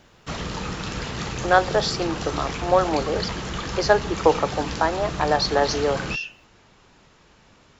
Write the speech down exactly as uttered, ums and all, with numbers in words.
Un altre símptoma molt molest és el picor que acompanya a les lesions.